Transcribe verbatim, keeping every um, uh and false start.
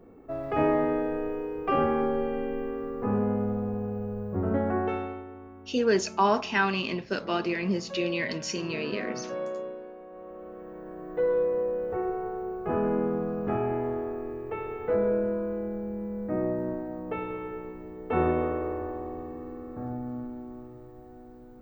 He was all-county in football during his junior and senior years.